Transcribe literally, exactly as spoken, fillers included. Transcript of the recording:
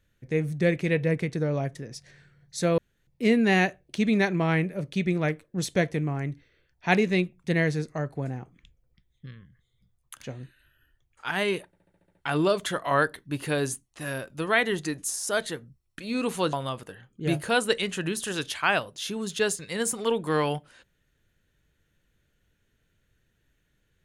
They've dedicated, dedicated to their life to this. So in that, keeping that in mind, of keeping like respect in mind, how do you think Daenerys' arc went out? Hmm. John? I I loved her arc because the, the writers did such a beautiful job in love with her. Yeah. Because they introduced her as a child. She was just an innocent little girl